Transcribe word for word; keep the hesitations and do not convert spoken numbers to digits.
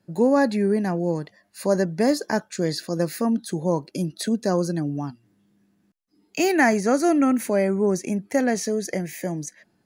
Gowa Durin Award for the Best Actress for the film To Hug in two thousand one. Enah is also known for her roles in teleshows and films.